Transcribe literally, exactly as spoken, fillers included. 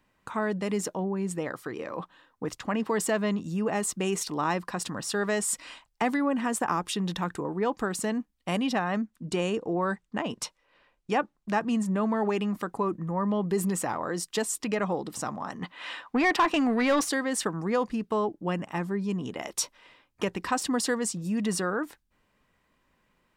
card that is always there for you. With twenty-four seven U S-based live customer service, everyone has the option to talk to a real person anytime, day or night. Yep, that means no more waiting for, quote, normal business hours just to get a hold of someone. We are talking real service from real people whenever you need it. Get the customer service you deserve.